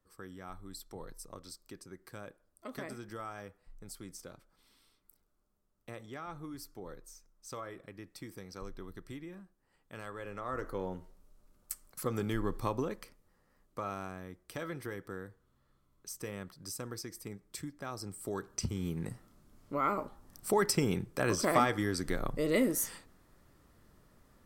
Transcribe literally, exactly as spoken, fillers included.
for Yahoo Sports. I'll just get to the cut, okay. cut to the dry and sweet stuff. At Yahoo Sports, so I, I did two things. I looked at Wikipedia, and I read an article from the New Republic by Kevin Draper, stamped December sixteenth, twenty fourteen. Wow. fourteen. That is okay. five years ago. It is.